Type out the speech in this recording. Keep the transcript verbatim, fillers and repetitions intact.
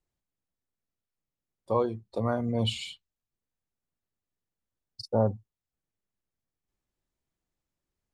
طيب تمام ماشي. استنى.